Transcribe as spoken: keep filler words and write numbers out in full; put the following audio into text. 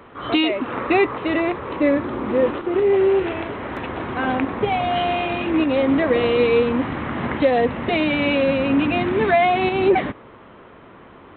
Okay. Do, do, do, do, do, do, do. I'm singing in the rain, just singing in the rain.